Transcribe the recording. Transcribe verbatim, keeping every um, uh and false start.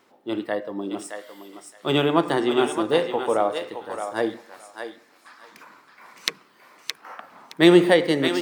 祈りたいと思います。お祈りを持って始めますので、心を合わせてください。恵み深い天の